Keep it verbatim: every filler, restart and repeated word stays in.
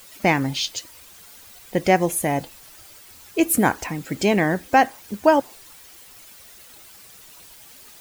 famished. The devil said, "It's not time for dinner, but, well,